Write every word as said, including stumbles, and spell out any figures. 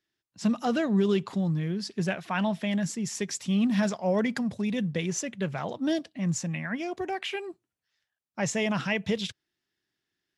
Some other really cool news is that Final Fantasy sixteen has already completed basic development and scenario production. I say in a high-pitched